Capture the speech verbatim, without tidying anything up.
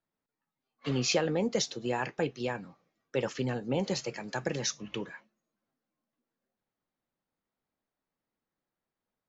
Inicialment estudià arpa i piano, però finalment es decantà per l'escultura.